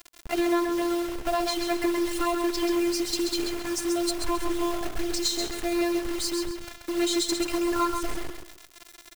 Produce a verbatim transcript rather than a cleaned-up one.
I do not know, but I should recommend five or ten years of teaching as the most profitable apprenticeship for a young person who wishes to become an author.